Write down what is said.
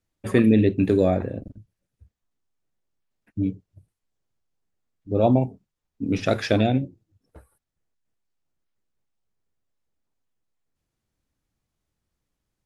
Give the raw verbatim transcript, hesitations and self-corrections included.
الفيلم اللي تنتجه على. مم. دراما، مش اكشن يعني.